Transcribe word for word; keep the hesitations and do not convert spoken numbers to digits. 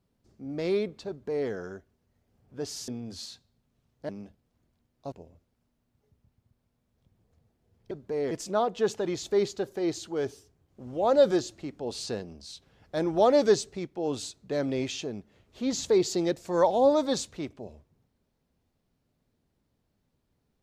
made to bear the sins of people. It's not just that he's face to face with one of his people's sins and one of his people's damnation. He's facing it for all of his people.